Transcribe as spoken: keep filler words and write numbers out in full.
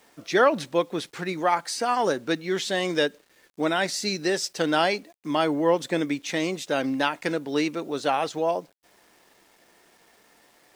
Gerald's book was pretty rock solid, but you're saying that when I see this tonight, my world's going to be changed. I'm not going to believe it was Oswald.